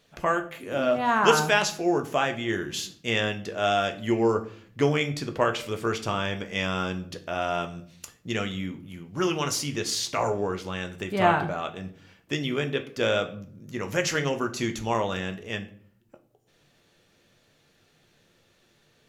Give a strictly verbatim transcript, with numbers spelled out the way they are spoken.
Park. Uh, yeah. Let's fast forward five years, and uh, you're going to the parks for the first time, and um, you know you you really want to see this Star Wars land that they've yeah. talked about, and then you end up uh, you know venturing over to Tomorrowland, and